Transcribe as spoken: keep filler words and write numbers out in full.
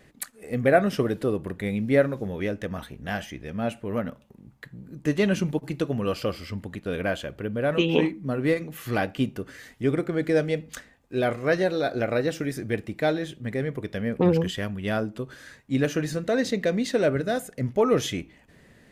En verano sobre todo, porque en invierno, como había el tema del gimnasio y demás, pues bueno, te llenas un poquito como los osos, un poquito de grasa, pero en verano Sí. soy más bien flaquito. Yo creo que me quedan bien las rayas, la- las rayas horiz- verticales, me quedan bien porque también no es que Ujú. sea muy alto, y las horizontales en camisa, la verdad, en polo sí.